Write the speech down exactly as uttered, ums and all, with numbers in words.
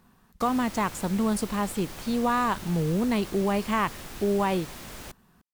ก็มาจากสำนวนสุภาษิตที่ว่าหมูในอวยค่ะอวย